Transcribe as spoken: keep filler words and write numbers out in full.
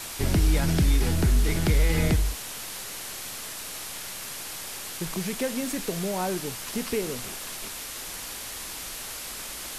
Escuché que alguien se tomó algo. ¿Qué pedo?